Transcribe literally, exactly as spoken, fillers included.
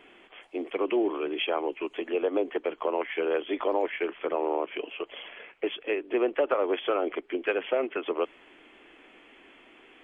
introdurre, diciamo, tutti gli elementi per conoscere, riconoscere il fenomeno mafioso. È, è diventata la questione anche più interessante, soprattutto